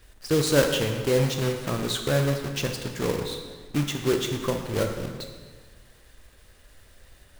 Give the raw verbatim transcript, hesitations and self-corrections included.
Still searching, the engineer found a square little chest of drawers, each of which he promptly opened.